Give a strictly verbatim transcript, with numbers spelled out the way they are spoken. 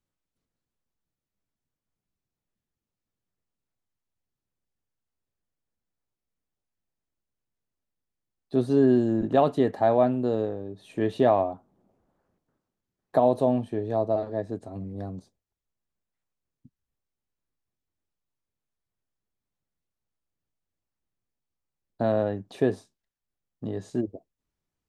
就是了解台湾的学校啊，高中学校大概是长什么样子。呃，确实也是的。